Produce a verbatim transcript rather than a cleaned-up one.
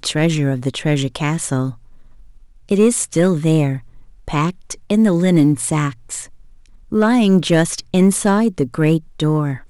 treasure of the treasure castle. It is still there, packed in the linen sacks, lying just inside the great door.